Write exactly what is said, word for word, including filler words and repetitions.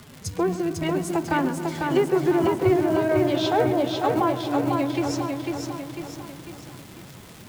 Использовать метод стакана. Либо берем на уровне шарни, а матч, а матч,